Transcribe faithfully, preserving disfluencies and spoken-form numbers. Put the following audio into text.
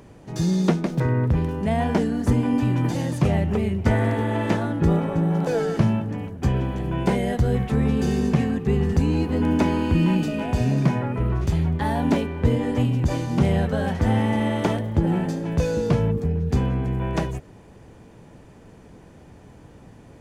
Now losing you has got me down, boy. Never dreamed you'd believe in me. I make believe it never happened. That's